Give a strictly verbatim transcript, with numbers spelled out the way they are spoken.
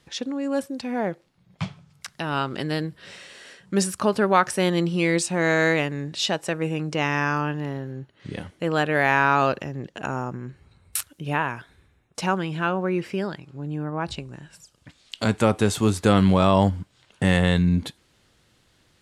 Shouldn't we listen to her? Um, and then Missus Coulter walks in and hears her and shuts everything down, and yeah. they let her out. And um, yeah, tell me, how were you feeling when you were watching this? I thought this was done well, and